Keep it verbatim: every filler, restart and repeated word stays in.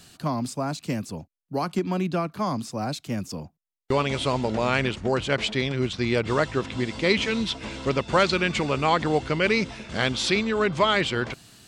com slash cancel. rocketmoney.com slash cancel. Joining us on the line is Boris Epshteyn, who's the uh, Director of Communications for the Presidential Inaugural Committee and Senior Advisor to